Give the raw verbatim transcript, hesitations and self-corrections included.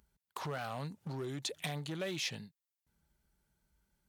Crown root angulation.